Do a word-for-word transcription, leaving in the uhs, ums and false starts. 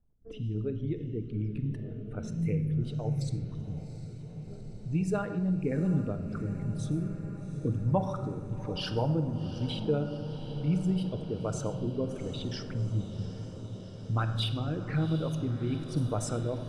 Tiere hier in der Gegend fast täglich aufsuchten. Sie sah ihnen gerne beim Trinken zu und mochte die verschwommenen Gesichter, die sich auf der Wasseroberfläche spiegelten. Manchmal kamen auf dem Weg zum Wasserloch